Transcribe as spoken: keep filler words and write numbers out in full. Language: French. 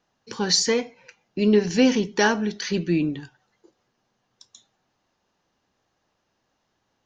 procès une véritable tribune.